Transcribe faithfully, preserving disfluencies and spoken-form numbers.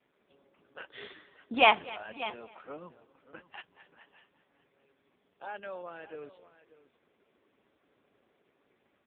Yes. I yes. Tell Crow. I know why those